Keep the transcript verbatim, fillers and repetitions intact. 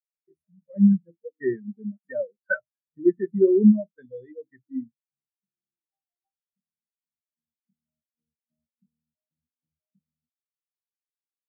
Cinco años yo creo que es demasiado. O sea, si hubiese sido uno, te lo digo que sí.